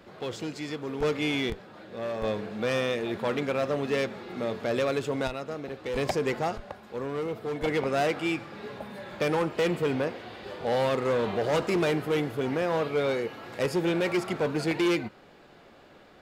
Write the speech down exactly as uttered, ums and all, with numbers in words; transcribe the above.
personal चीज़ें बोलूँगा कि आ, मैं रिकॉर्डिंग कर रहा था, मुझे पहले वाले शो में आना था, मेरे पेरेंट्स ने देखा और उन्होंने फ़ोन करके बताया कि टेन ऑन टेन फिल्म है और बहुत ही माइंड ब्लोइंग फिल्म है और ऐसी फिल्म है कि इसकी पब्लिसिटी एक